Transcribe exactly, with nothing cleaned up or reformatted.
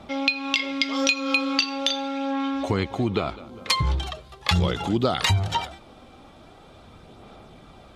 Ko je kuda? Ko je kuda?